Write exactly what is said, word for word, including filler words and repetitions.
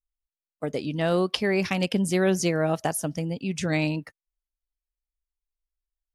or that you know carry Heineken zero zero if that's something that you drink.